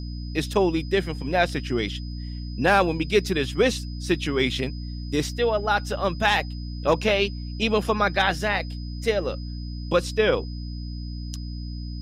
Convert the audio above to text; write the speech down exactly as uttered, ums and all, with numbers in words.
is totally different from that situation. Now, when we get to this risk situation, there's still a lot to unpack, okay? Even for my guy, Zach Taylor. But still,